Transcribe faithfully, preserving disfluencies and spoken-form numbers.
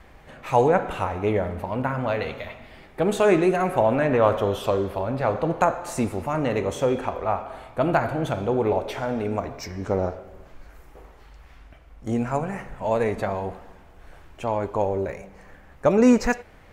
後一排嘅洋房單位嚟嘅。咁所以呢間房咧，你話做睡房就都得，視乎翻你哋個需求啦。咁但係通常都會落窗簾為主噶啦。然後咧，我哋就再過嚟。咁呢出